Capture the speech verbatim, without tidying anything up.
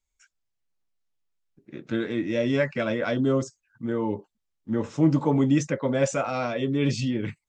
E, e aí é aquela, aí meu, meu, meu fundo comunista começa a emergir.